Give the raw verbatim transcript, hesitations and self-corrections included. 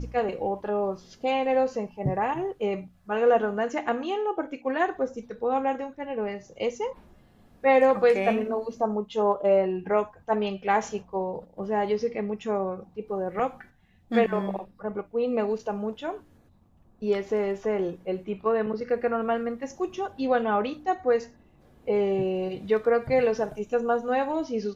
música de otros géneros en general, eh, valga la redundancia. A mí en lo particular, pues si te puedo hablar de un género es ese, pero pues Ok. también me gusta mucho el rock también clásico. O sea, yo sé que hay mucho tipo de rock, pero Ujú. por ejemplo Queen me gusta mucho y ese es el, el tipo de música que normalmente escucho. Y bueno, ahorita pues eh, yo creo que los artistas más nuevos y sus